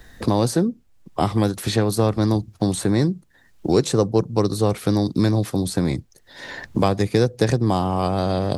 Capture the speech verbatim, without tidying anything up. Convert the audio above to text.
مواسم. احمد الفيشاوي ظهر منهم في موسمين، واتش دبور برضه ظهر فينهم- منهم في موسمين. بعد كده اتاخد مع